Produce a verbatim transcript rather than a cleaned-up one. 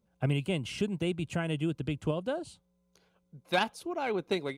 I mean, again, shouldn't they be trying to do what the Big twelve does? That's what I would think. Like,